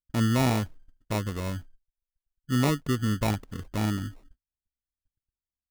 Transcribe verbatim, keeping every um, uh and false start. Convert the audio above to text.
And now, by the way, you might give me back those diamonds.